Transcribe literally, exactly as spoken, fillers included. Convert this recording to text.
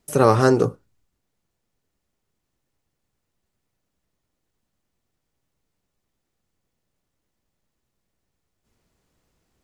Trabajando.